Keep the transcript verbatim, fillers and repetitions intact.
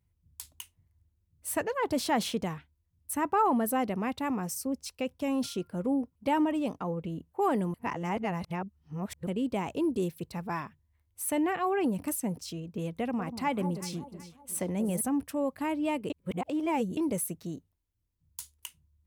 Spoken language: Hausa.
Sadara ta sha shida ta ba wa maza da mata masu cikakken shekaru damar yin aure, kowane ga al'adar ta mashari da inda ya fita ba. Sannan auren ya kasance da yardar mata da miji, sannan ya zamto kariya ga ilahi inda suke.